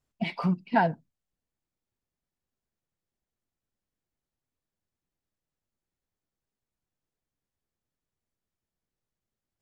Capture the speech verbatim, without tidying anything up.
É complicado.